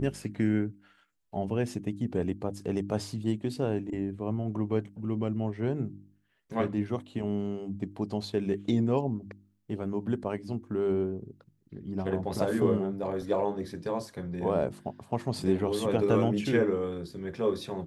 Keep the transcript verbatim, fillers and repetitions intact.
retenir, c'est que en vrai, cette équipe, elle est pas, elle est pas si vieille que ça. Elle est vraiment global- globalement jeune. Tu as Ouais. des joueurs qui ont des potentiels énormes. Evan Mobley, par exemple, euh, il a J'allais un penser à lui, ouais, même plafond. Darius Garland, et cetera. C'est quand même des, euh, Ouais, fran- franchement, c'est des des joueurs gros joueurs. Et super Donovan Mitchell, talentueux. euh, ce mec-là aussi, on en